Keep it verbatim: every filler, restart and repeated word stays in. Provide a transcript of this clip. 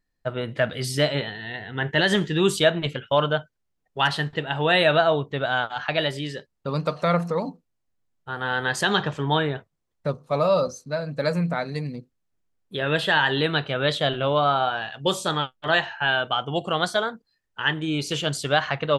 طب طب ازاي؟ ما انت لازم تدوس يا ابني في الحوار ده، وعشان تبقى هواية بقى وتبقى حاجة لذيذة. طب انت بتعرف تعوم؟ انا انا سمكة في المية. طب خلاص، لا انت لازم تعلمني. يا باشا اعلمك يا باشا، اللي هو بص انا رايح بعد بكرة مثلا، عندي سيشن سباحة كده